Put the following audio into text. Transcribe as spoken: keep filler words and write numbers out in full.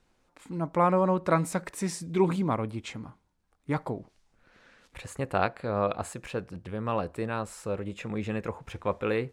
naplánovanou transakci s druhýma rodičema. Jakou? Přesně tak. Asi před dvěma lety nás rodiče mojí ženy trochu překvapili,